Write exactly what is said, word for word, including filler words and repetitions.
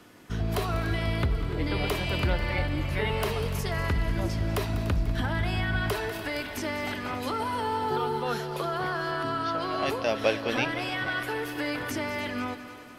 Ito gusto sa blonde. Ganito ba? Ito, balcony.